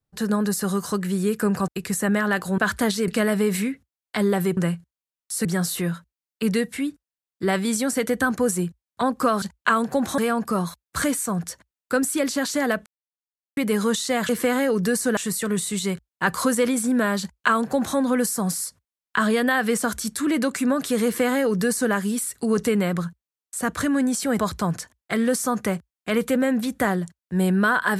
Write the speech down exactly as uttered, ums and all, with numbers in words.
tenant de se recroqueviller comme quand et que sa mère la gronde partagée qu'elle avait vue, elle l'avait pondé. Ce bien sûr. Et depuis, la vision s'était imposée, encore, à en comprendre et encore, pressante, comme si elle cherchait à la puis des recherches référées aux deux solages sur le sujet, à creuser les images, à en comprendre le sens. Ariana avait sorti tous les documents qui référaient aux deux Solaris ou aux ténèbres. Sa prémonition est importante, elle le sentait, elle était même vitale, mais Ma avait